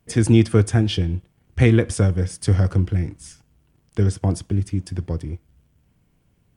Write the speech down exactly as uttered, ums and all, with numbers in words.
his need for attention, pay lip service to her complaints. The responsibility to the body.